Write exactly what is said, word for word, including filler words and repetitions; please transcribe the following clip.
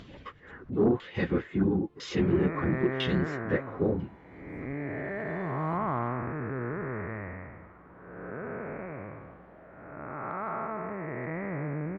Both have a few similar convictions back home.